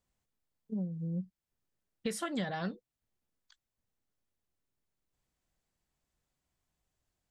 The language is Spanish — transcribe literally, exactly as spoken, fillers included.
Mm. ¿Qué soñarán?